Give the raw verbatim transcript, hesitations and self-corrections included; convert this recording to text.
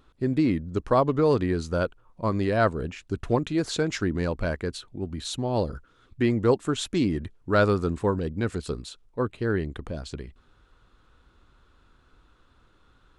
Indeed, the probability is that, on the average, the twentieth century mail packets will be smaller, being built for speed rather than for magnificence or carrying capacity.